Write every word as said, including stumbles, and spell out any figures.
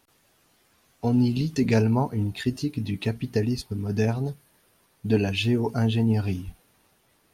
On y lit également une critique du capitalisme moderne, de la géo-ingénierie.